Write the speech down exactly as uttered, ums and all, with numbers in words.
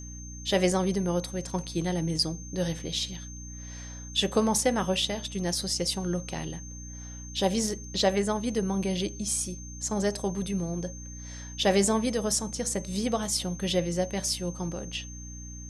J'avais envie de me retrouver tranquille à la maison, de réfléchir. Je commençais ma recherche d'une association locale. J'avais, j'avais envie de m'engager ici, sans être au bout du monde. J'avais envie de ressentir cette vibration que j'avais aperçue au Cambodge.